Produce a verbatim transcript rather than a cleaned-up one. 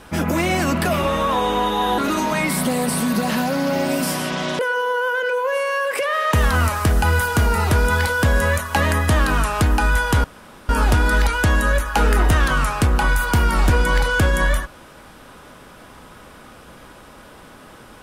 We'll go through the wastelands, through the highways. On we'll go.